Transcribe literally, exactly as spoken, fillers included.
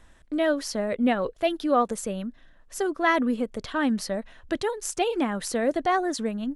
No, sir, no, thank you all the same. So glad we hit the time, sir, but don't stay now, sir, the bell is ringing.